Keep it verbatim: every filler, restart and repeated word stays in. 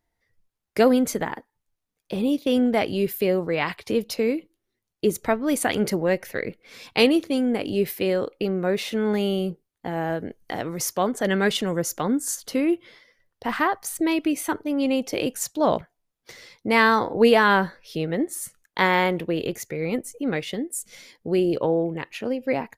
Go into that. Anything that you feel reactive to is probably something to work through. Anything that you feel emotionally um, a response, an emotional response to, perhaps maybe something you need to explore. Now, we are humans and we experience emotions. We all naturally react